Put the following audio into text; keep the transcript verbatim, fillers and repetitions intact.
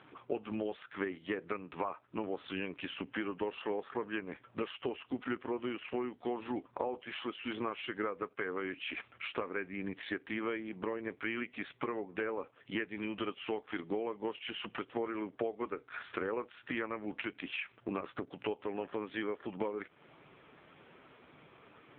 Od Moskve jedan dva Novosađanke su Pirodošle oslabljene, da što skuplje prodaju svoju kožu, a otišle su iz našeg grada pevajući. Šta vredi inicijativa i brojne prilike iz prvog dela. Jedini udarac u okvir gola gošće su pretvorili u pogodak. Strelac Tijana Vučetić. U nastavku totalna ofanziva fudbaleri.